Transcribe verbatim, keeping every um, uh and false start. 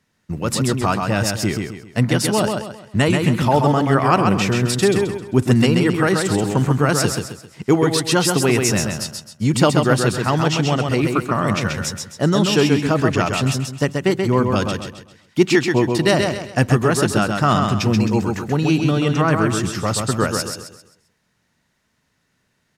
What's, What's in your, in your podcast, podcast queue? queue? And guess, and guess what? what? Now, now you can call them on your auto insurance too with the Name Your Price tool from Progressive. It works just the way it sounds. You tell Progressive how much you want to pay for car insurance, and they'll show you coverage options that fit your budget. Get your quote today at Progressive dot com to join the over twenty-eight million drivers who trust Progressive.